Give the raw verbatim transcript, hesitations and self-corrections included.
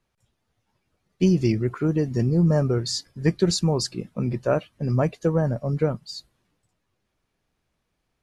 Peavy recruited the new members Victor Smolsky on guitar and Mike Terrana on drums.